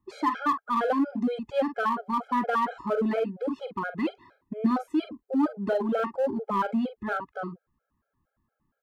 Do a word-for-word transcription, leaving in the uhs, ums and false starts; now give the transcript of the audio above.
शाह आलम द्वितीयका वफादारहरूलाई दुखी पार्दै नसिब उद दौलाको उपाधि प्राप्त।